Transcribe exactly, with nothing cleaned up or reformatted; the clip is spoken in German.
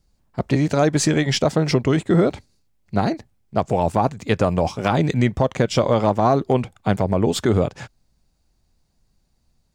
Habt ihr die drei bisherigen Staffeln schon durchgehört? Nein? Na, worauf wartet ihr dann noch? Rein in den Podcatcher eurer Wahl und einfach mal losgehört.